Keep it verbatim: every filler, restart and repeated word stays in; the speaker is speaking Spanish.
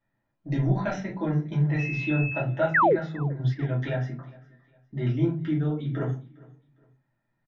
Dibújase con indecisión fantástica sobre un cielo clásico, de límpido y profundo.